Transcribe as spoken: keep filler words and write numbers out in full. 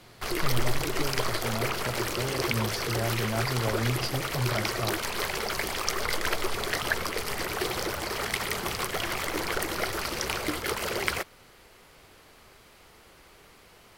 En el ámbito educacional profesor de la Universidad Leonardo da Vinci en Breslau.